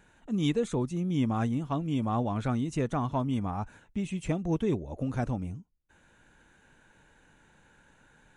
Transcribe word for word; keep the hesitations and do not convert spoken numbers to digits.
你的手机密码、银行密码、网上一切账号密码必须全部对我公开透明。